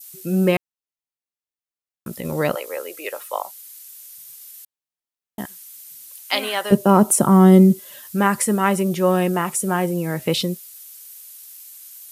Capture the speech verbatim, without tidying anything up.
marry something really, really beautiful. Yeah. Any other thoughts on maximizing joy, maximizing your efficiency?